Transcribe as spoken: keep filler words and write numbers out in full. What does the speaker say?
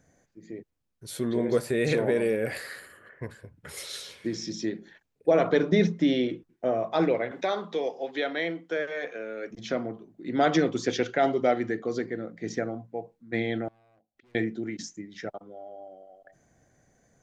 Sì, sì. sul Ce ne lungo sono. termine. Sì, sì, sì. Guarda, per dirti, eh, allora, intanto ovviamente, eh, diciamo, immagino tu stia cercando, Davide, cose che, no- che siano un po' meno piene di turisti, diciamo.